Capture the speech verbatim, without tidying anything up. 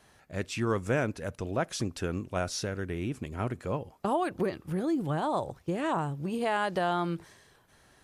at your event at the Lexington last Saturday evening. How'd it go? Oh, it went really well. Yeah, we had um,